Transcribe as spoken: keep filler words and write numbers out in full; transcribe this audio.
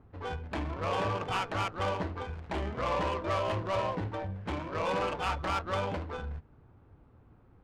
Roll, hot rod, roll. Roll, roll, roll. Roll, hot rod, roll.